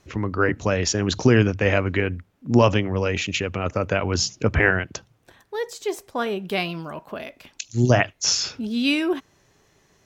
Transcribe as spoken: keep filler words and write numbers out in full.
from a great place. And it was clear that they have a good, loving relationship. And I thought that was apparent. Let's just play a game real quick. Let's. You